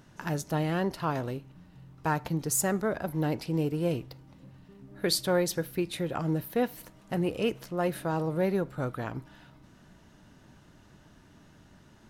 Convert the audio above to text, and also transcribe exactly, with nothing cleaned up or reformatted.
as Diane Tiley back in December of nineteen eighty-eight. Her stories were featured on the fifth and the eighth Life Rattle radio program.